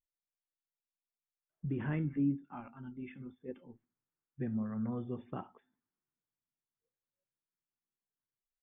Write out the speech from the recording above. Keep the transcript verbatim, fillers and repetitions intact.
Behind these are an additional set of Bemoronozzo sacs.